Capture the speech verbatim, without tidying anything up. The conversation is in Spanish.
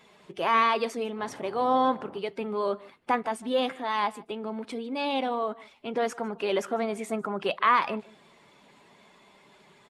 que, ah, yo soy el más fregón porque yo tengo tantas viejas y tengo mucho dinero. Entonces como que los jóvenes dicen como que, ah, en